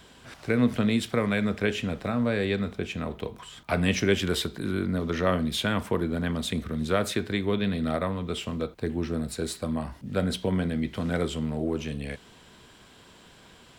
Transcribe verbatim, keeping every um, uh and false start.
Trenutno nije ispravna jedna trećina tramvaja i jedna trećina autobusa. A neću reći da se ne održavaju ni semafori, da nema sinhronizacije tri godine i naravno da su onda te gužve na cestama, da ne spomenem i to nerazumno uvođenje